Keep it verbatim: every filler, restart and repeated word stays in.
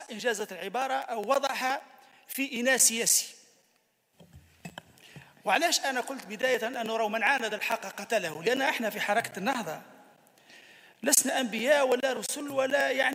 إنجازت العبارة أو وضعها في إناء سياسي. وعلاش أنا قلت بداية أنه من عاند الحق قتله؟ لأن إحنا في حركة النهضة لسنا أنبياء ولا رسل ولا يعني